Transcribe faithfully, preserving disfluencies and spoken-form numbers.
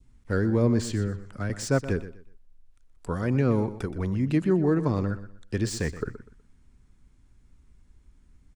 Very well, monsieur, I accept it. For I know that when you give your word of honor, it is sacred.